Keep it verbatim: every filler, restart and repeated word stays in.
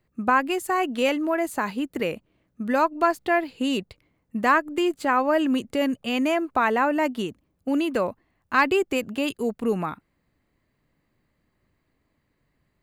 ᱵᱟᱜᱮᱥᱟᱭ ᱜᱮᱞ ᱢᱚᱲᱮ ᱥᱟᱹᱦᱤᱛ ᱨᱮ ᱵᱞᱚᱠᱵᱟᱥᱴᱟᱨ ᱦᱤᱴ ᱫᱟᱜᱽ ᱫᱤ ᱪᱟᱣᱚᱞ ᱢᱤᱫᱴᱟᱝ ᱮᱱᱮᱢ ᱯᱟᱞᱟᱣ ᱞᱟᱹᱜᱤᱫ ᱩᱱᱤ ᱫᱚ ᱟᱹᱰᱤ ᱛᱮᱫ ᱜᱮᱭ ᱩᱯᱨᱩᱢᱟ ᱾